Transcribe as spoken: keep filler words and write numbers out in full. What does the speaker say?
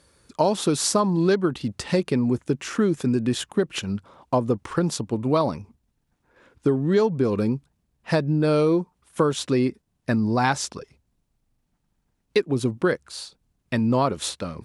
Also, some liberty taken with the truth in the description of the principal dwelling. The real building had no firstly and lastly. It was of bricks and not of stone.